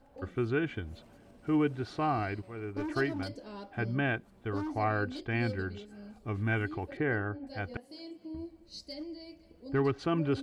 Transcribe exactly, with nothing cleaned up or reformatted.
for physicians who would decide whether the treatment had met the required standards of medical care at the There was some